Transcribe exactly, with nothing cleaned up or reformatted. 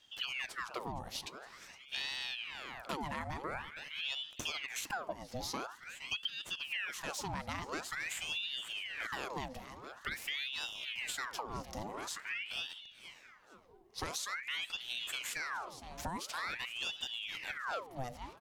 The worst. And then I remember, as I said, I see my dad lives. I lived in so often. So I said, first time, with